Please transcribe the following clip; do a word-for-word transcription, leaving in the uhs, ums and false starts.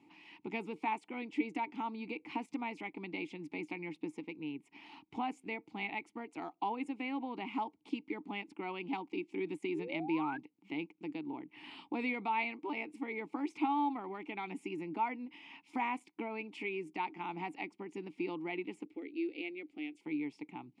Because with fast growing trees dot com, you get customized recommendations based on your specific needs. Plus, their plant experts are always available to help keep your plants growing healthy through the season and beyond. Thank the good Lord. Whether you're buying plants for your first home or working on a seasoned garden, fast growing trees dot com has experts in the field ready to support you and your plants for years to come.